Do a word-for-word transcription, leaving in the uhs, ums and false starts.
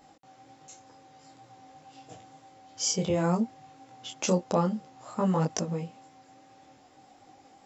сериал с чулпан хаматовой